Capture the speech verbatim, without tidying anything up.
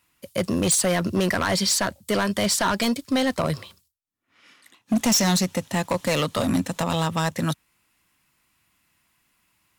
että missä ja minkälaisissa tilanteissa agentit meillä toimii. Mitä se on sitten tämä kokeilutoiminta tavallaan vaatinut?